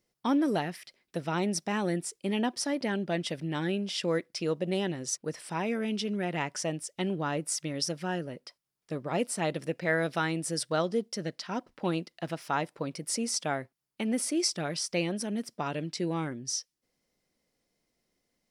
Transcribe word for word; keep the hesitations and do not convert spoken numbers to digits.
On the left, the vines balance in an upside-down bunch of nine short teal bananas with fire engine red accents and wide smears of violet. The right side of the pair of vines is welded to the top point of a five-pointed sea star, and the sea star stands on its bottom two arms.